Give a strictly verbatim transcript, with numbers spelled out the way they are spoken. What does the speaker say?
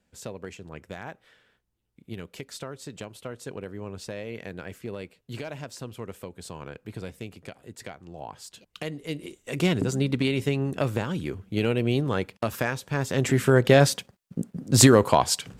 celebration like that, you know, kickstarts it, jumpstarts it, whatever you want to say. And I feel like you got to have some sort of focus on it because I think it got, it's gotten lost. And, and it, again, it doesn't need to be anything of value. You know what I mean? Like a fast pass entry for a guest, zero cost.